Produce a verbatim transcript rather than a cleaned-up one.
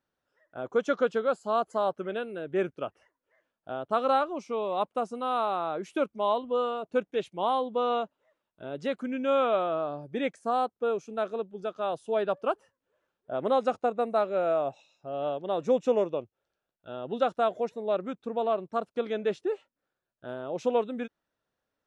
көчө көчөгө саат сааты менен берип турат. Тагыраагы ушу аптасына үч төрт маалбы, төрт беш маалбы, же күнүнө бир эки саатпы ушундай кылып бул жака суу айдап турат. Мына жактардан дагы мына жолчолордон бул жактагы кошуналар бүт турбаларын тартып келген дешти. Ошолордун бир